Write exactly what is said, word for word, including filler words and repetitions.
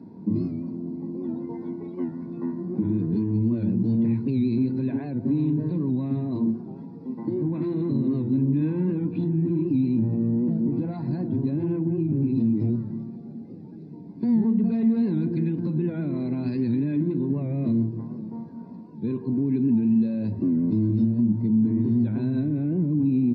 تحقيق العارفين تروى وعاض النفس اللي وجراحها تداوي ودبالك للقبلة راه الهلال يضوى بالقبول من الله نكمل الدعاوي